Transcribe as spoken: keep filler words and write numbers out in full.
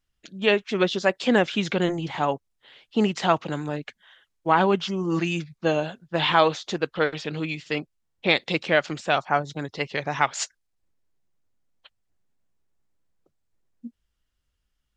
Yeah, she was just like, Kenneth, he's gonna need help. He needs help. And I'm like, why would you leave the the house to the person who you think can't take care of himself? How is he gonna take care of the house?